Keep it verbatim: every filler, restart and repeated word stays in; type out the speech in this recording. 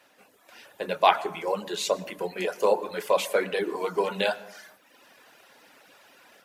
in the back of beyond, as some people may have thought when we first found out we were going there.